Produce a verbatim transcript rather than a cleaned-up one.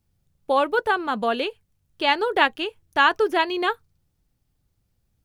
পর্বতাম্মা বলে, কেন ডাকে তা তো জানি না।